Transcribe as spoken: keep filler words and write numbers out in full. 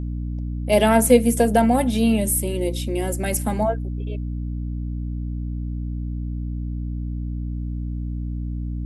Eram as revistas da modinha, assim, né? Tinha as mais famosas.